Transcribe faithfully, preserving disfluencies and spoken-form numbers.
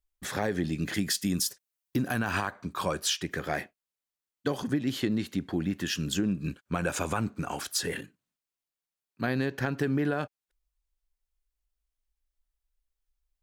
freiwilligen Kriegsdienst in einer Hakenkreuzstickerei. Doch will ich hier nicht die politischen Sünden meiner Verwandten aufzählen. Meine Tante Miller